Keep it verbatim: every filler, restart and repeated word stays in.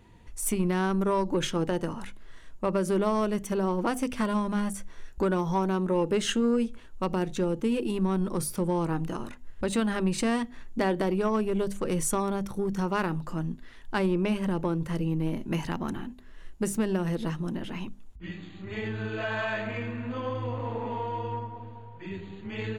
سینه‌ام را گشاده دار و به زلال تلاوت کلامت گناهانم را بشوی و بر جاده ایمان استوارم دار و چون همیشه در دریای لطف و احسانت غوطه‌ورم کن ای مهربان ترین مهربانان. بسم الله الرحمن الرحیم. بسم الله النور بسم